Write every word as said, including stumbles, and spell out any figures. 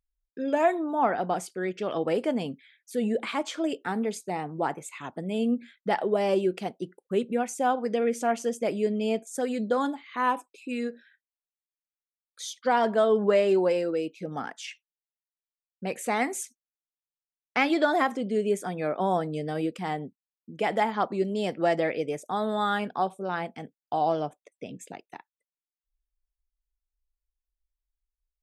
learn more about spiritual awakening so you actually understand what is happening. That way you can equip yourself with the resources that you need so you don't have to struggle way, way, way too much. Make sense? And you don't have to do this on your own. You know, you can get the help you need, whether it is online, offline, and all of the things like that.